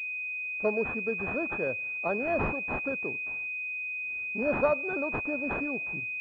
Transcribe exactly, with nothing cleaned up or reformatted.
To musi być życie, a nie substytut. Nie żadne ludzkie wysiłki.